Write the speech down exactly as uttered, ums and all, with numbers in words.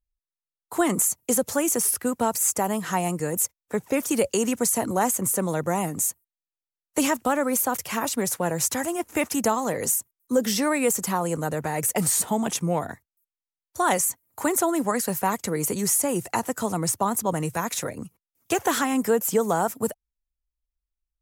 Quince is a place to scoop up stunning high-end goods for fifty to eighty percent less than similar brands. They have buttery soft cashmere sweaters starting at fifty dollars, luxurious Italian leather bags, and so much more. Plus, Quince only works with factories that use safe, ethical, and responsible manufacturing. Get the high-end goods you'll love with